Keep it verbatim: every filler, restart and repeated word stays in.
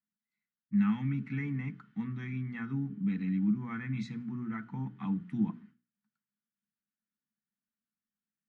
Naomi Kleinek ondo egina du bere liburuaren izenbururako hautua.